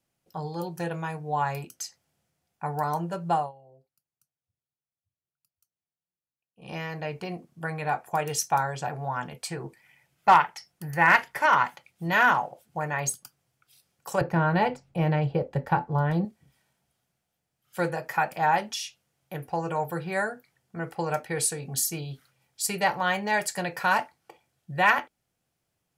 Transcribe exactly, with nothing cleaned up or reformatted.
a little bit of my white around the bow. And I didn't bring it up quite as far as I wanted to. But that cut, now when I click on it and I hit the cut line for the cut edge and pull it over here, I'm going to pull it up here so you can see. See that line there? It's going to cut. That